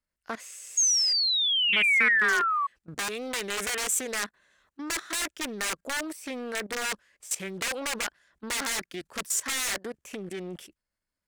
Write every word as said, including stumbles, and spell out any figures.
ꯑꯁ, ꯃꯁꯤꯒꯤ bank manager ꯑꯁꯤꯅ ꯃꯍꯥꯛꯀꯤ ꯅꯥꯀꯣꯡꯁꯤꯡ ꯑꯗꯨ ꯁꯦꯡꯗꯣꯛꯅꯕ ꯃꯍꯥꯛꯀꯤ ꯈꯨꯠꯁꯥ ꯑꯗꯨ ꯊꯤꯡꯖꯤꯟꯈꯤ꯫